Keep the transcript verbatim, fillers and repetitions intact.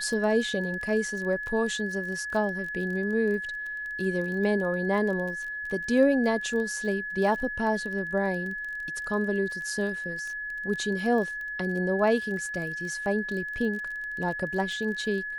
observation in cases where portions of the skull have been removed, either in men or in animals, that during natural sleep the upper part of the brain, its convoluted surface, which in health and in the waking state is faintly pink, like a blushing cheek,